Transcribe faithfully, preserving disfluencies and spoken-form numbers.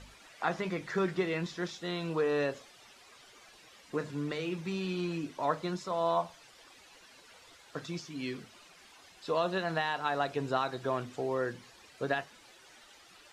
I think it could get interesting with with maybe Arkansas or T C U. So other than that, I like Gonzaga going forward. But that